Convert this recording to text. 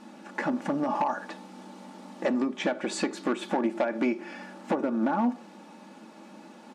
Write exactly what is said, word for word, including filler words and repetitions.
come from the heart. And Luke chapter six, verse forty-five b, for the mouth